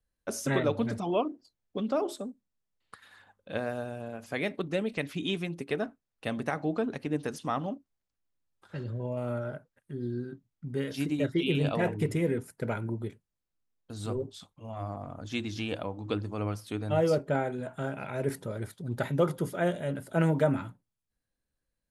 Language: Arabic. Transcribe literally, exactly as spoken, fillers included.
بس كنت- لو فاهم كنت فاهم. طورت كنت اوصل. آه فجأة قدامي كان في ايفنت كده، كان بتاع جوجل، اكيد انت تسمع عنهم. اللي هو ال... ب... جي في دي في جي او، ايفنتات كتير في تبع جوجل. بالظبط هو جي دي جي او جوجل ديفلوبر ستودنت. ايوه بتاع ال- آه، عرفته عرفته. انت حضرته في أ- في انهي جامعه؟